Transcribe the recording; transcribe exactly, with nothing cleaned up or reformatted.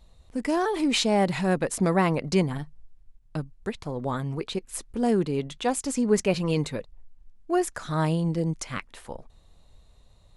The girl who shared Herbert's meringue at dinner, a brittle one which exploded just as he was getting into it, was kind and tactful.